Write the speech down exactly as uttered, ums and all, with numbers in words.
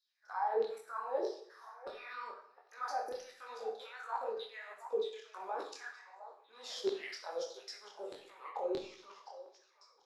Eigentlich gar nicht. Aber tatsächlich finde ich mit den Sachen, die wir jetzt politisch gemacht haben, nicht schlecht. Also spezifisch politisch und ökologisch.